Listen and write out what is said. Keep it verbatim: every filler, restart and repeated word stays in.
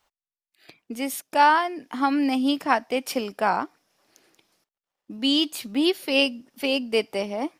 जिसका हम नहीं खाते छिलका, बीज भी फेंक फेंक देते हैं,